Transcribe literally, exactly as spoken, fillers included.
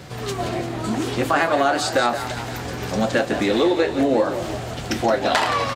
If I have a lot of stuff, I want that to be a little bit more before I dump it.